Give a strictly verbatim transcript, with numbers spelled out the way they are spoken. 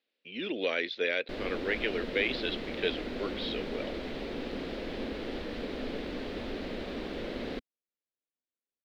utilize that on a regular basis because it works so well.